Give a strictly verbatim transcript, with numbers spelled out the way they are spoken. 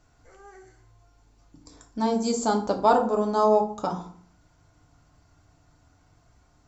найди санта барбару на окко